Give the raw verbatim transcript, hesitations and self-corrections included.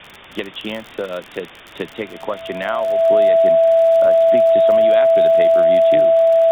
get a chance uh, to, to take a question now. Hopefully I can uh, speak to some of you after the pay-per-view, too.